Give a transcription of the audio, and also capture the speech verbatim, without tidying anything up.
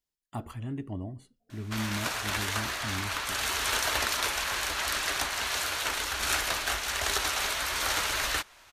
Après l'indépendance, le monument redevient une mosquée.